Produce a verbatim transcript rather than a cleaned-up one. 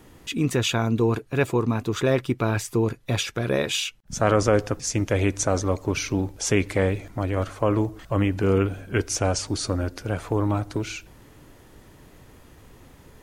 és Ince Sándor, református lelkipásztor, esperes. Szárazajta szinte hétszáz lakosú székely magyar falu, amiből ötszázhuszonöt református.